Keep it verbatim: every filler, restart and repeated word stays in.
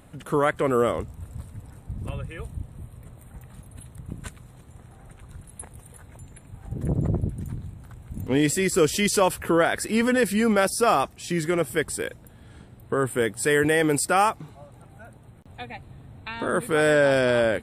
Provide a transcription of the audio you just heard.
correct on her own. On the heel? And you see, so she self-corrects. Even if you mess up, she's going to fix it. Perfect. Say her name and stop. Okay. Um, Perfect.